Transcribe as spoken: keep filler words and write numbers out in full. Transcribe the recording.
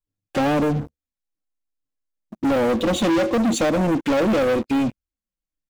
Claro. Lo otro sería cotizar en el cloud y a ver qué,